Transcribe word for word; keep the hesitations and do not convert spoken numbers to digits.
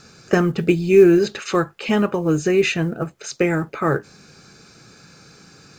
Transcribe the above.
them to be used for cannibalization of the spare part.